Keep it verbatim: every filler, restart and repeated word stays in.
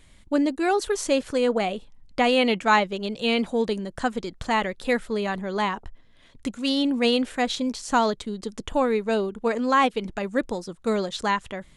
When the girls were safely away, Diana driving and Anne holding the coveted platter carefully on her lap, the green, rain-freshened solitudes of the Tory road were enlivened by ripples of girlish laughter.